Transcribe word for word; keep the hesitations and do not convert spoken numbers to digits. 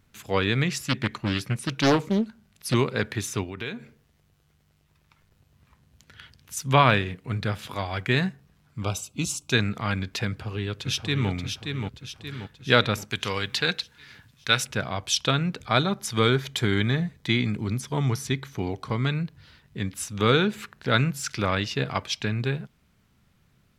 Ich freue mich, Sie begrüßen zu dürfen zur Episode zwei und der Frage, was ist denn eine temperierte Stimmung? Ja, das bedeutet, dass der Abstand aller zwölf Töne, die in unserer Musik vorkommen, in zwölf ganz gleiche Abstände